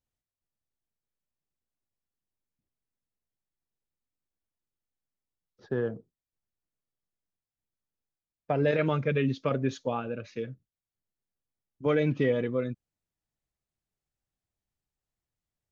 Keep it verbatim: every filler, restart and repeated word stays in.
Sì. Parleremo anche degli sport di squadra, sì. Volentieri, volentieri.